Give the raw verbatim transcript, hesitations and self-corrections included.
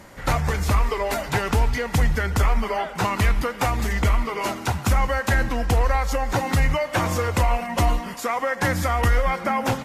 Estás pensándolo, llevo tiempo intentándolo, mami estoy dando y dándolo. Sabe que tu corazón conmigo te hace bam bam, sabe que esa beba está buscando.